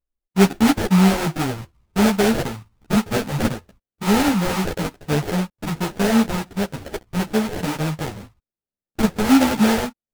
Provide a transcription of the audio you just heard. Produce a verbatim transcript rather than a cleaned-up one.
With each new idea, innovation, and partnership, we're one step closer to fulfilling our purpose and achieving our vision. To find out more,